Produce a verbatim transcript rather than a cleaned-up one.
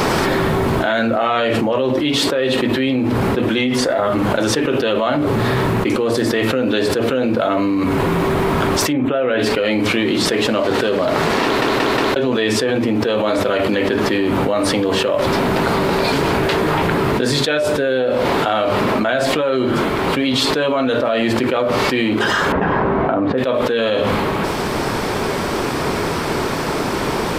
And I've modeled each stage between the bleeds um, as a separate turbine, because there's different, there's different um, steam flow rates going through each section of the turbine. In total, there's seventeen turbines that are connected to one single shaft. This is just the uh, mass flow through each turbine that I used to, to um, set up the